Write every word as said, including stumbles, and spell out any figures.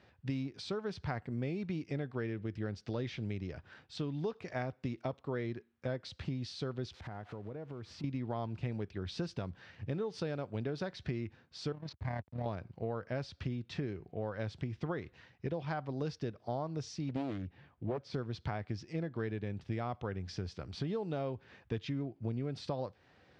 The service pack may be integrated with your installation media. So look at the Upgrade X P service pack or whatever C D ROM came with your system, and it'll say on it Windows X P service pack one or S P two or S P three. It'll have listed on the C D what service pack is integrated into the operating system. So you'll know that you, when you install it,